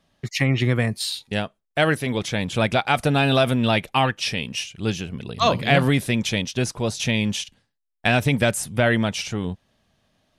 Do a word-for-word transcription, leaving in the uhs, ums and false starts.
changing events. Yeah. Everything will change. Like after nine eleven, like art changed legitimately. Oh, like yeah. everything changed. Discourse changed. And I think that's very much true.